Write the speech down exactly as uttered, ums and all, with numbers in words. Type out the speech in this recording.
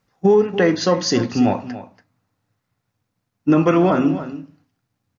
Four types of silk moth. Number one,